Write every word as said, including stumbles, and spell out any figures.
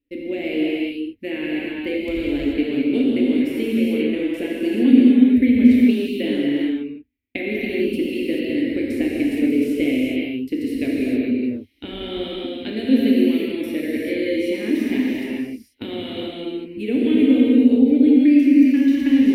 way that they want to like, they want to look, they want to see, they want to know exactly. You want to pretty much feed them everything you need to feed them in a quick second so they stay to discover you. Um, another thing you want to consider is hashtags. Um, you don't want to go overly crazy with hashtags.